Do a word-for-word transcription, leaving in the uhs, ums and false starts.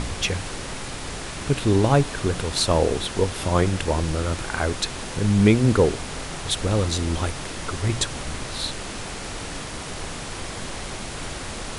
nature. But like little souls will find one another out and mingle, as well as like great ones.